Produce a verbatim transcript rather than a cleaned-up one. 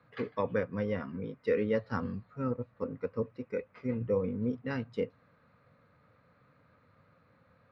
ถูกออกแบบมาอย่างมีจริยธรรมเพื่อลดผลกระทบที่เกิดขึ้นโดยมิได้เจต